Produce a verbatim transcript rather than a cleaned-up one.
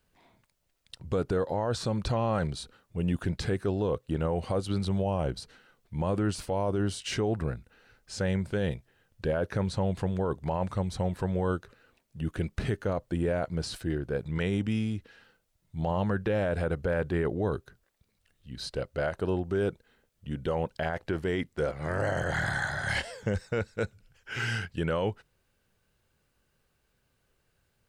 But there are some times when you can take a look, you know, husbands and wives, mothers, fathers, children, same thing. Dad comes home from work, mom comes home from work. You can pick up the atmosphere that maybe mom or dad had a bad day at work. You step back a little bit. You don't activate the, you know,